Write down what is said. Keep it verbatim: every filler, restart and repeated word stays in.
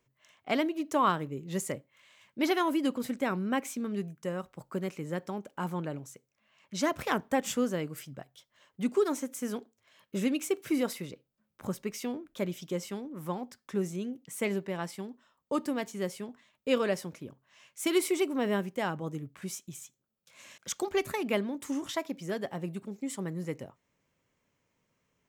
Elle a mis du temps à arriver, je sais. Mais j'avais envie de consulter un maximum d'auditeurs pour connaître les attentes avant de la lancer. J'ai appris un tas de choses avec vos feedbacks. Du coup, dans cette saison, je vais mixer plusieurs sujets. Prospection, qualification, vente, closing, sales opérations, automatisation et relations clients. C'est le sujet que vous m'avez invité à aborder le plus ici. Je compléterai également toujours chaque épisode avec du contenu sur ma newsletter.